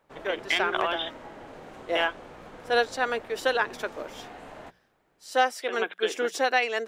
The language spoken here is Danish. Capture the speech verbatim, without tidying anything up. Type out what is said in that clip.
det samme med dig. Ja. ja. Så der tager man jo så langt så godt. Så skal man beslutte, så er der en eller anden,